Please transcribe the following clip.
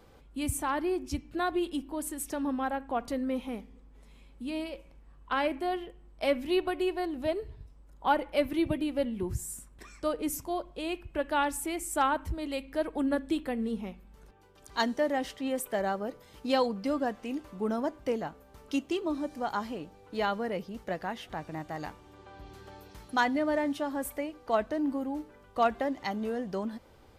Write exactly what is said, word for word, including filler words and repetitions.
ये सारे जितना भी इकोसिस्टम हमारा कॉटन में है, ये आइदर एवरीबडी विल विन और एवरीबडी विल लूज। तो इसको एक प्रकार से साथ में लेकर उन्नति करनी है। आंतरराष्ट्रीय स्तरावर या उद्योगातील गुणवत्तेला किती महत्त्व आहे यावरही प्रकाश टाकण्यात आला। मान्यवरांच्या हस्ते कॉटन गुरु कॉटन ॲन्युअल दोन